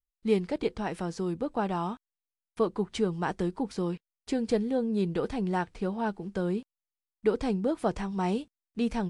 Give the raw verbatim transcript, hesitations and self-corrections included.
liền cất điện thoại vào rồi bước qua đó. Vợ cục trưởng Mã tới cục rồi. Trương Chấn Lương nhìn Đỗ Thành Lạc Thiếu Hoa cũng tới. Đỗ Thành bước vào thang máy, đi thẳng